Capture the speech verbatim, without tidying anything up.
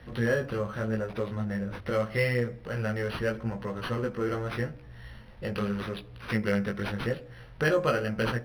oportunidad de trabajar de las dos maneras. Trabajé en la universidad como profesor de programación, entonces eso es simplemente presencial, pero para la empresa